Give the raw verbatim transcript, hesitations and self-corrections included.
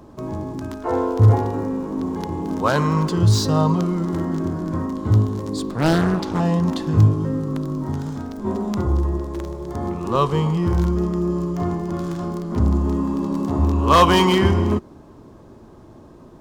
Winter, summer, springtime too, loving you, loving you.